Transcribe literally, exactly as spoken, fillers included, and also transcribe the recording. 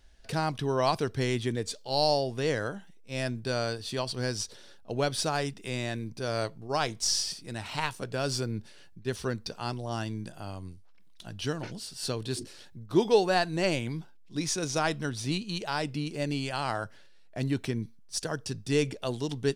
com to her author page, and it's all there. And uh, she also has a website and uh, writes in a half a dozen different online um, uh, journals. So just Google that name, Lisa Zeidner, Z E I D N E R, and you can start to dig a little bit